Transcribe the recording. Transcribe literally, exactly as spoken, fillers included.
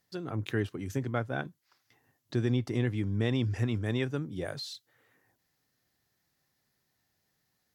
I'm curious what you think about that. Do they need to interview many, many, many of them? Yes.